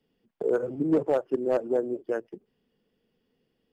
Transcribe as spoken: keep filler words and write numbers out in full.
ምኞታችን ያዛኞቻችን